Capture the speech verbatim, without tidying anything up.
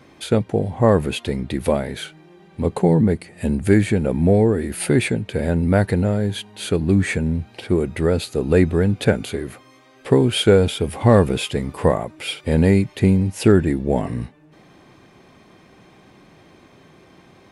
simple harvesting device, McCormick envisioned a more efficient and mechanized solution to address the labor-intensive process of harvesting crops in eighteen thirty-one.